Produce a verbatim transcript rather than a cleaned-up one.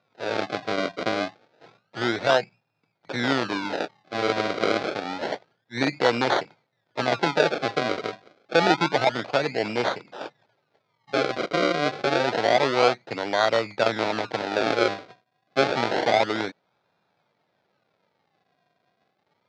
who help communities meet their mission. And I think that's the thing. So many people have incredible missions. There's a lot of work and a lot of dynamic and a lot of business savvy